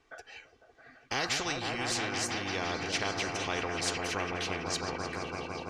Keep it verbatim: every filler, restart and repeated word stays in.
actually uses the uh, the chapter titles from King's Book.